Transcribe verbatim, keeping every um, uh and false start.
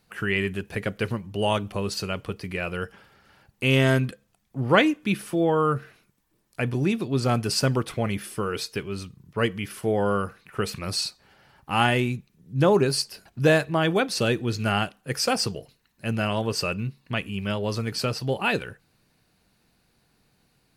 created to pick up different blog posts that I put together. And right before, I believe it was on December twenty-first, it was right before Christmas, I noticed that my website was not accessible. And then all of a sudden, my email wasn't accessible either.